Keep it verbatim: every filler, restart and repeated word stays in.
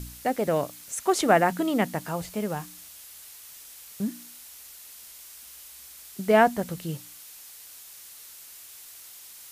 だけど少しは楽になった顔してるわ。ん？出会った時、